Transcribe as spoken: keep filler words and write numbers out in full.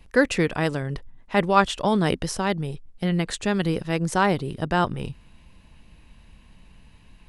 Gertrude, I learned, had watched all night beside me in an extremity of anxiety about me.